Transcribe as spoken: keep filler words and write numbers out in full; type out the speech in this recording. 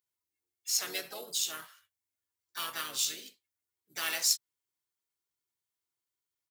Ça met d'autres gens en danger dans la